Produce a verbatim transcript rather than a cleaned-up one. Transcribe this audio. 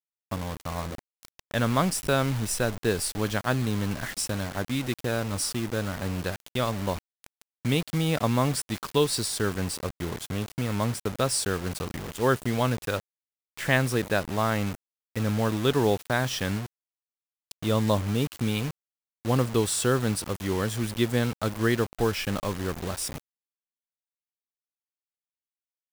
And amongst them, he said this, وَجَعَلْنِي مِنْ أَحْسَنَ عَبِيدِكَ نَصِيبًا عِنْدَكَ. Ya Allah, make me amongst the closest servants of yours. Make me amongst the best servants of yours. Or if we wanted to translate that line in a more literal fashion, Ya Allah, make me one of those servants of yours who's given a greater portion of your blessing.